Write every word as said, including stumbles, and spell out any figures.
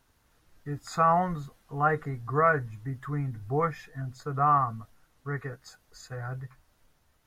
It sounds like a grudge between Bush and Saddam, Ricketts said.